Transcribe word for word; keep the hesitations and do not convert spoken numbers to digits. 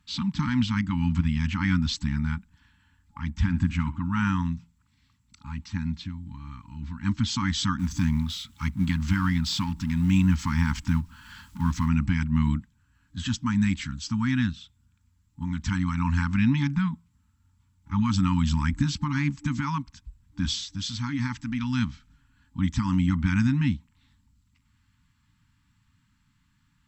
Sometimes I go over the edge. I understand that. I tend to joke around. I tend to uh, overemphasize certain things. I can get very insulting and mean if I have to, or if I'm in a bad mood. It's just my nature. It's the way it is. I'm going to tell you I don't have it in me. I do. I wasn't always like this, but I've developed this. This is how you have to be to live. What are you telling me? You're better than me.